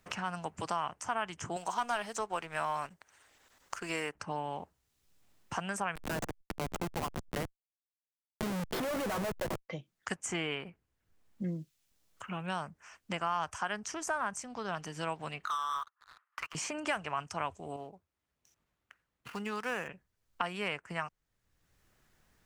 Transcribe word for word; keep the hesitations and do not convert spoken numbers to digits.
이렇게 하는 것보다 차라리 좋은 거 하나를 해줘버리면 그게 더 받는 사람 입장에서 좋을 것 같은데. 음, 기억에 남을 것 같아. 그치? 음. 그러면 내가 다른 출산한 친구들한테 들어보니까 되게 신기한 게 많더라고. 분유를 아예 그냥